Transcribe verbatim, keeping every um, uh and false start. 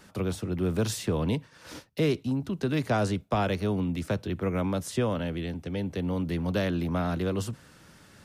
attraverso le due versioni, e in tutti e due i casi pare che un difetto di programmazione, evidentemente non dei modelli ma a livello